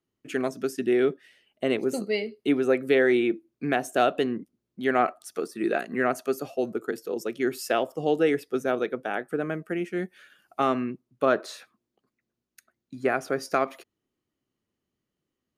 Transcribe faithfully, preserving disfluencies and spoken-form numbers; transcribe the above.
which you're not supposed to do. And it was Stupid. it was like very messed up, and you're not supposed to do that. And you're not supposed to hold the crystals like yourself the whole day. You're supposed to have like a bag for them, I'm pretty sure. Um, but yeah, so I stopped